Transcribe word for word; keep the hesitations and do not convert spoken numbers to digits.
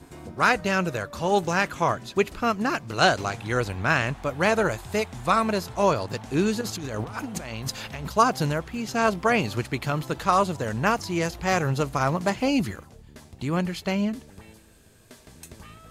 right down to their cold black hearts, which pump not blood like yours and mine, but rather a thick, vomitous oil that oozes through their rotten veins and clots in their pea-sized brains, which becomes the cause of their Nazi-esque patterns of violent behavior. Do you understand?